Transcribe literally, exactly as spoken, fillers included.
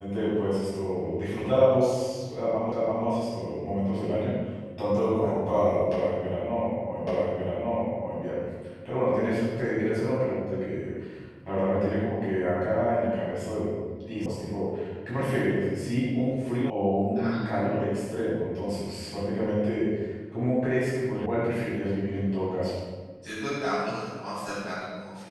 Pues esto, disfrutar ambos, a- ambos, ambos estos momentos del año, tanto como para, para en verano, o en, para en verano o invierno. Pero bueno, tienes, te quería hacer una pregunta que la verdad me tiene como que acá en la cabeza y es tipo, ¿qué prefieres? ¿Sí, un frío o un calor extremo? Entonces, prácticamente, ¿cómo crees que, por cuál preferirías vivir en todo caso? C'est quoi ta, re- enfin, ça te fait un comment